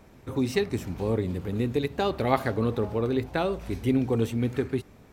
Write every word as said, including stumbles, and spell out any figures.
El Judicial, que es un poder independiente del Estado, trabaja con otro poder del Estado que tiene un conocimiento específico